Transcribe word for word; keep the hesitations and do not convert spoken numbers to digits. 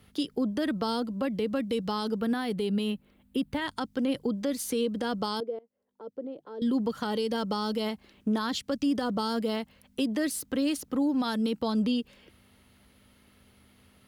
कि उद्धर बाग बड्डे बड्डे बाग बनाए दे में इत्थै अपने उद्धर सेब दा बाग ऐ, अपने आलू बखारे दा बाग ऐ, नाशपती दा बाग ऐ, इद्धर स्प्रे स्प्रू मारने पौंदी।